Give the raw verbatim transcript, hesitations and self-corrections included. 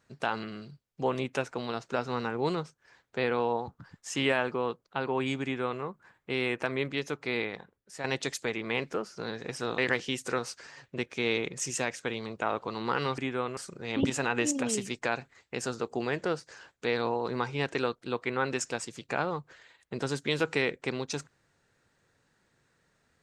tan bonitas como las plasman algunos, pero sí algo, algo híbrido, ¿no? Eh, también pienso que se han hecho experimentos, eh, eso, hay registros de que sí se ha experimentado con humanos, híbrido, ¿no? Eh, empiezan a Sí. desclasificar esos documentos, pero imagínate lo, lo que no han desclasificado. Entonces pienso que, que muchas